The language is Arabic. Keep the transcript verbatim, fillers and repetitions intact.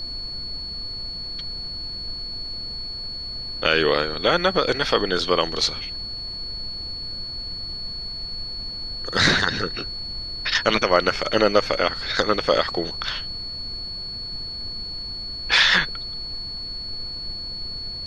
ايوه ايوه، لا النفع النفع بالنسبه لي امر سهل. انا تبع النفع، انا نفع انا نفع حكومه.